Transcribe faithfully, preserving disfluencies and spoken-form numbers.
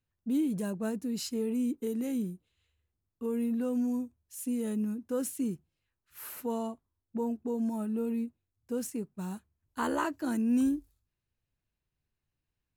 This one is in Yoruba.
Bí Ìjàpá tún ṣe rí eléyìí, orin ló mú sí ẹnu tó sì fọ́ pónpó mọ́ ọn lórí tó sì pa á. Alákàn ní